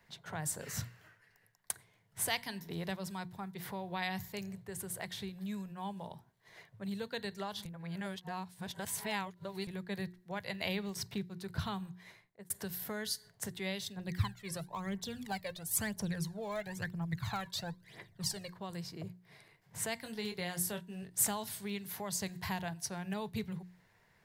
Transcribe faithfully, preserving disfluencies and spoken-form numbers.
crisis. Secondly, that was my point before, why I think this is actually new normal. When you look at it logically, we know that's fair, but we look at it, what enables people to come. It's the first situation in the countries of origin, like I just said, so there's war, there's economic hardship, there's inequality. Secondly, there are certain self-reinforcing patterns. So I know people who